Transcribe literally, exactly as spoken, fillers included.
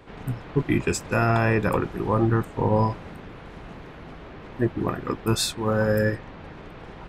Hope you just died. That would be wonderful. I think we want to go this way.